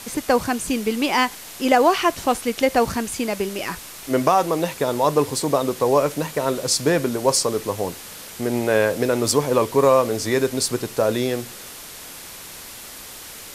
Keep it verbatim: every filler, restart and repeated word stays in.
ستة وخمسين بالمئة إلى واحد فاصلة ثلاثة وخمسين بالمئة. من بعد ما بنحكي عن معدل الخصوبة عند الطوائف نحكي عن الأسباب اللي وصلت لهون، من من النزوح إلى القرى، من زيادة نسبة التعليم،